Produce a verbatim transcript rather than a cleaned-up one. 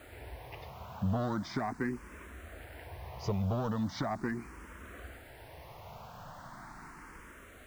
board shopping, some boredom shopping.